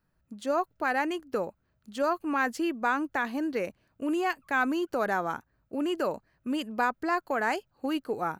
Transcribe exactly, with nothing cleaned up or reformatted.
ᱡᱚᱜᱚ ᱯᱟᱨᱟᱱᱤᱠ ᱫᱚ ᱡᱚᱜᱽᱢᱟᱺᱡᱷᱤ ᱵᱟᱝ ᱛᱟᱦᱮᱸᱱ ᱨᱮ ᱩᱱᱤᱭᱟᱜ ᱠᱟᱹᱢᱤᱭ ᱛᱚᱨᱟᱣᱟ, ᱩᱱᱤ ᱫᱚ ᱢᱤᱫ ᱵᱟᱯᱞᱟ ᱠᱚᱲᱟᱭ ᱦᱩᱭ ᱠᱚᱜᱼᱟ ᱾